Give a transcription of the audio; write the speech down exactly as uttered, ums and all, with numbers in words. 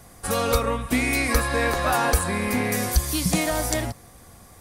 Solo rompiste fácil. Quisiera ser